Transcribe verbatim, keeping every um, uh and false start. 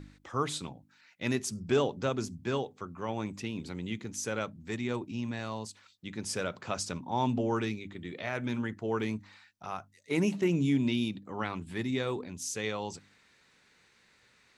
personal. And it's built, Dubb is built for growing teams. I mean, you can set up video emails, you can set up custom onboarding, you can do admin reporting, uh, anything you need around video and sales.